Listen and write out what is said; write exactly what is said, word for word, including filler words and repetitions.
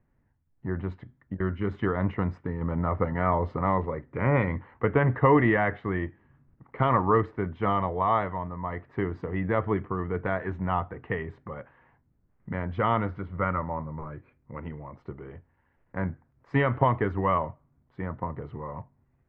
You're just you're just your entrance theme and nothing else. And I was like, dang. But then Cody actually kind of roasted John alive on the mic too, so he definitely proved that that is not the case. But man, John is just venom on the mic when he wants to be, and C M Punk as well. C M Punk as well.